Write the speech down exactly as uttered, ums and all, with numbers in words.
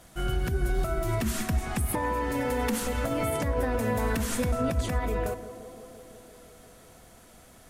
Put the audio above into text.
When you're stuck on a mountain, you try to go